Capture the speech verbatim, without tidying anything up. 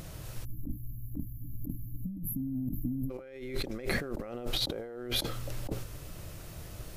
The way you can make her run upstairs.